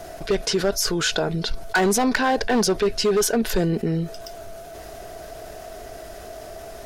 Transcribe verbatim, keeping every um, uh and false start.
Objektiver Zustand. Einsamkeit ein subjektives Empfinden.